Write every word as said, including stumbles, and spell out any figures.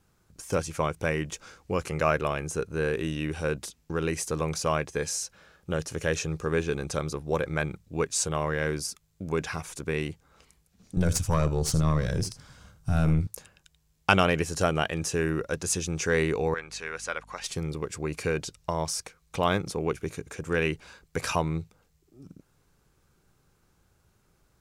thirty-five page working guidelines that the E U had released alongside this notification provision in terms of what it meant, which scenarios would have to be notifiable scenarios. Um, and I needed to turn that into a decision tree or into a set of questions which we could ask clients, or which we could, could really become